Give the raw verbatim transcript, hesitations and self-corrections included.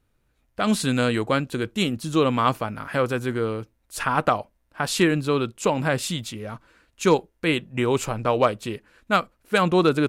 当时呢，有关这个电影制作的麻烦啊，还有在这个查岛他卸任之后的状态细节啊，就被流传到外界。那非常多的这个